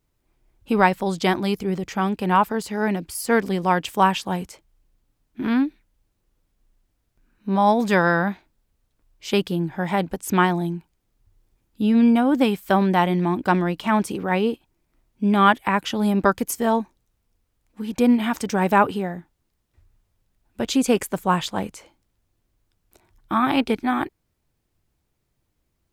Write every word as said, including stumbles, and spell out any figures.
He rifles gently through the trunk and offers her an absurdly large flashlight. Hmm? Mulder, shaking her head but smiling. You know they filmed that in Montgomery County, right? Not actually in Burkittsville? We didn't have to drive out here. But she takes the flashlight. I did not